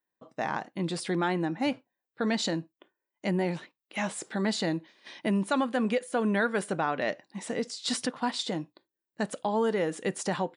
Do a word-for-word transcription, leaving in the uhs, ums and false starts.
that and just remind them, hey, permission. And they're like, yes, permission. And some of them get so nervous about it. I said, it's just a question. That's all it is. It's to help